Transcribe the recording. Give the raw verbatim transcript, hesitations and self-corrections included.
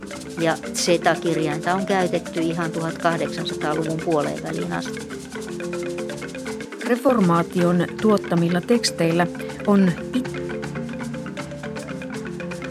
Ja zeta-kirjainta on käytetty ihan tuhatkahdeksansataaluvun puoleen väliin asti. Reformaation tuottamilla teksteillä on